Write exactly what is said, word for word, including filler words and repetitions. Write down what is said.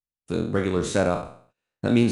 the regular setup. That means